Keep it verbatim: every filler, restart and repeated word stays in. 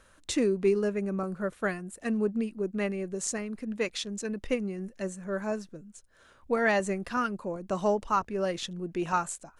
to be living among her friends and would meet with many of the same convictions and opinions as her husband's, whereas in Concord the whole population would be hostile.